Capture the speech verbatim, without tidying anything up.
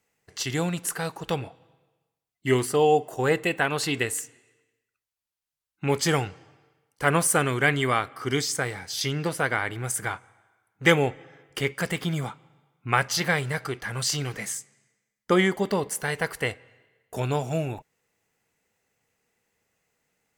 治療に使うことも予想を超えて楽しいです。もちろん、楽しさの裏には苦しさやしんどさがありますが、でも結果的には間違いなく楽しいのです。ということを伝えたくて、この本を